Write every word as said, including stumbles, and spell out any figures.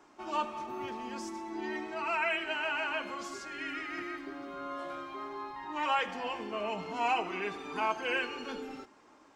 I don't know how it happened.